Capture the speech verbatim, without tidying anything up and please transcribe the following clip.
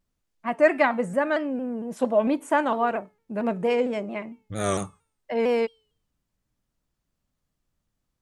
هترجع بالزمن سبعمية سنة ورا، ده مبدئيا يعني. اه. إيه،